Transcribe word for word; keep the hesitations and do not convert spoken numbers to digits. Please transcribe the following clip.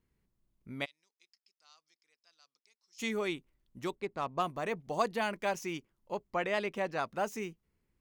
ਮੈਨੂੰ ਇੱਕ ਕਿਤਾਬ ਵਿਕਰੇਤਾ ਲੱਭ ਕੇ ਖੁਸ਼ੀ ਹੋਈ ਜੋ ਕਿਤਾਬਾਂ ਬਾਰੇ ਬਹੁਤ ਜਾਣਕਾਰ ਸੀ। ਉਹ ਪੜ੍ਹਿਆ ਲਿਖਿਆ ਜਾਪਦਾ ਸੀ।